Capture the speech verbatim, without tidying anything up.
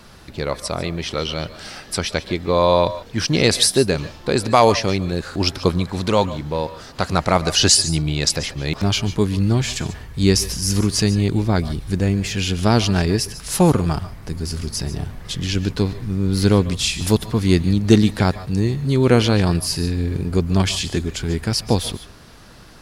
kierowca i myślę, że coś takiego już nie jest wstydem. To jest dbałość o innych użytkowników drogi, bo tak naprawdę wszyscy nimi jesteśmy. Naszą powinnością jest zwrócenie uwagi. Wydaje mi się, że ważna jest forma tego zwrócenia, czyli żeby to zrobić w odpowiedni, delikatny, nie urażający godności tego człowieka sposób.